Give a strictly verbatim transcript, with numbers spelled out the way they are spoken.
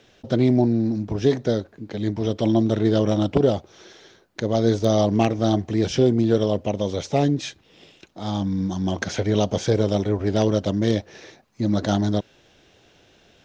Tenim un, un projecte que li hem posat el nom de Ridaura Natura, que va des del marc d'ampliació i millora del Parc dels Estanys, amb, amb el que seria la passera del riu Ridaura també, i amb l'acabament del